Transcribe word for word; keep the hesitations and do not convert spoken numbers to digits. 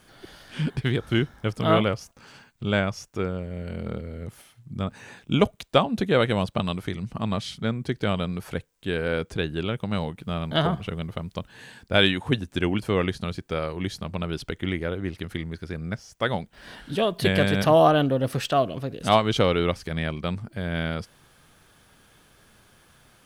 Det vet vi eftersom ja. vi har läst, läst eh, den. Lockdown tycker jag verkar vara en spännande film. Annars, den tyckte jag hade en fräck eh, trailer, kommer jag ihåg, när den Aha. kom tjugo femton. Det här är ju skitroligt för våra lyssnare att sitta och lyssna på när vi spekulerar vilken film vi ska se nästa gång. Jag tycker eh, att vi tar ändå den första av dem faktiskt. Ja, vi kör ur Askan i elden. Eh,